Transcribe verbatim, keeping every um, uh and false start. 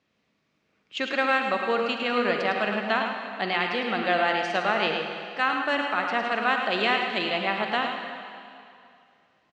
શુક્રવાર બપોરથી તેઓ રજા પર હતા અને આજે મંગળવારે સવારે કામ પર પાછા ફરવા તૈયાર થઈ રહ્યા હતા.